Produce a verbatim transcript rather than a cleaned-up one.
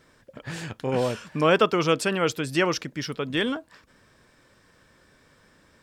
Вот. Но это ты уже оцениваешь, то есть девушки пишут отдельно,